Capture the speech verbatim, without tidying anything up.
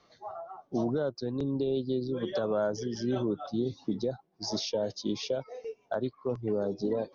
ubwato n'indege z'ubutabazi zihutiye kujya kuzishakisha ariko ntibagira